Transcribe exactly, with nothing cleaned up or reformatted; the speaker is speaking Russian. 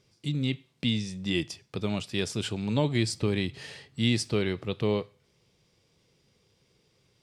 и не пиздеть. Потому что я слышал много историй. И историю про то,